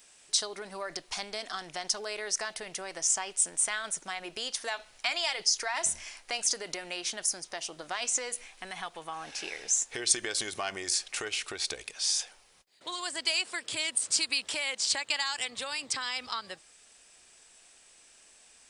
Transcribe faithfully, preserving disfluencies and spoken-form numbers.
Children who are dependent on ventilators got to enjoy the sights and sounds of Miami Beach without any added stress, thanks to the donation of some special devices and the help of volunteers. Here's C B S News Miami's Trish Christakis. Well, it was a day for kids to be kids. Check it out, enjoying time on the